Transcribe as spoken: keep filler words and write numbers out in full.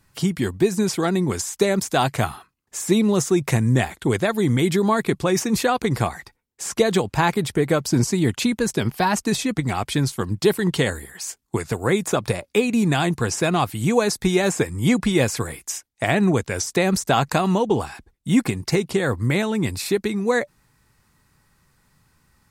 Keep your business running with Stamps dot com. Seamlessly connect with every major marketplace and shopping cart. Schedule package pickups and see your cheapest and fastest shipping options from different carriers, with rates up to eighty-nine percent off U S P S and U P S rates. And with the Stamps dot com mobile app, you can take care of mailing and shipping where